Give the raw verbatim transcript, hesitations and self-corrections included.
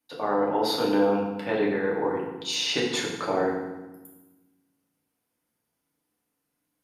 are also known Pettigar or Chitrikar.